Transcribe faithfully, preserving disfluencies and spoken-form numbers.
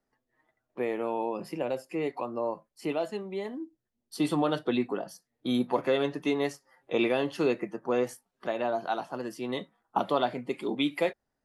Pero sí, la verdad es que cuando, si lo hacen bien, sí son buenas películas. Y porque obviamente tienes el gancho de que te puedes traer a las, a las salas de cine a toda la gente que ubica